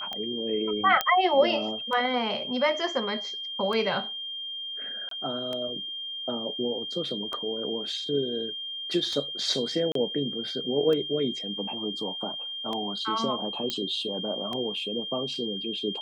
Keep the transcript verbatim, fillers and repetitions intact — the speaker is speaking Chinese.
还会啊，哎，我也喜呃欢哎，你一般做什么吃口味的？呃呃，我做什么口味？我是就首首先我并不是我我以我以前不太会做饭，然后我是现在才哦，开始学的。然后我学的方式呢，就是